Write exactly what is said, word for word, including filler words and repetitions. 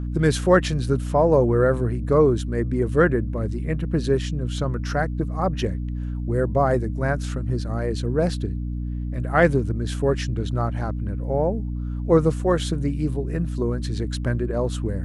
The misfortunes that follow wherever he goes may be averted by the interposition of some attractive object whereby the glance from his eye is arrested, and either the misfortune does not happen at all, or the force of the evil influence is expended elsewhere.